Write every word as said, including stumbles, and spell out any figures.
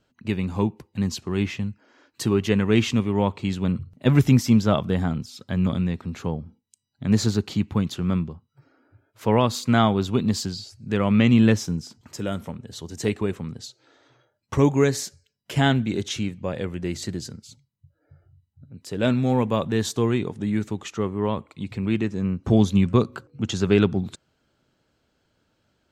giving hope and inspiration to a generation of Iraqis when everything seems out of their hands and not in their control. And this is a key point to remember. For us now as witnesses, there are many lessons to learn from this or to take away from this. Progress can be achieved by everyday citizens. And to learn more about their story of the Youth Orchestra of Iraq, you can read it in Paul's new book, which is available